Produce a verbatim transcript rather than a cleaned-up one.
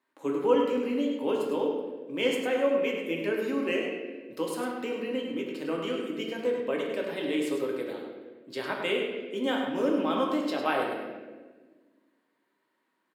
Football team ᱨᱤᱱᱤᱡ ᱠᱳᱪ ᱫᱚ match ᱛᱟᱭᱚᱢ ᱢᱤᱫ ᱤᱱᱴᱟᱨᱵᱷᱤᱭᱩ ᱨᱮ ᱫᱚᱥᱟᱨ ᱴᱤᱢ ᱨᱤᱱᱤᱡ ᱢᱤᱫ ᱠᱷᱮᱞᱳᱰᱤᱭᱟᱹ ᱤᱫᱤ ᱠᱟᱛᱮ ᱵᱟᱹᱲᱤᱡ ᱠᱟᱛᱷᱟᱭ ᱞᱟᱹᱭ ᱥᱚᱫᱚᱨ ᱠᱮᱫᱟ, ᱡᱟᱦᱟᱸᱛᱮ ᱤᱧᱟᱹᱜ ᱢᱟᱹᱱ ᱢᱟᱱᱚᱛᱮ ᱪᱟᱵᱟᱭᱮᱱᱟ ᱾